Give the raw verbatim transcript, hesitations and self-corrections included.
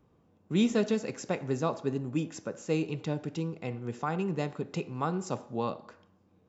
Researchers expect results within weeks but say interpreting and refining them could take months of work